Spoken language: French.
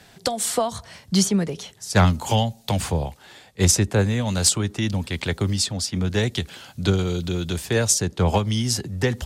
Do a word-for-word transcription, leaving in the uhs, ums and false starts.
Temps fort du CIMODEC. C'est un grand temps fort. Et cette année, on a souhaité, donc avec la commission CIMODEC, de, de, de faire cette remise dès le